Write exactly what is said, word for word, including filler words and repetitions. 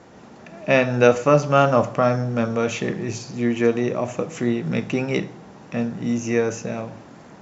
and the first month of Prime membership is usually offered free making IT an easier sell